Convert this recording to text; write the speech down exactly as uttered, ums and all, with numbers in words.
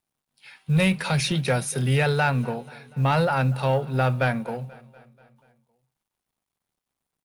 Ne kaŝiĝas lia lango malantaŭ la vango.